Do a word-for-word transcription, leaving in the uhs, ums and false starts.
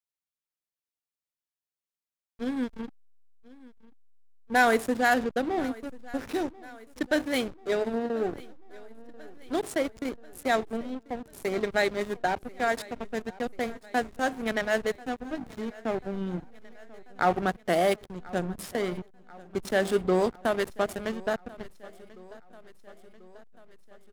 Uhum, uhum. Não, isso já ajuda muito. Porque, eu, tipo assim, eu não sei se, se algum conselho vai me ajudar, porque eu acho que é uma coisa que eu tenho que fazer sozinha, né? Mas às vezes tem alguma dica, algum, alguma técnica, não sei, que te ajudou, que talvez possa me ajudar também.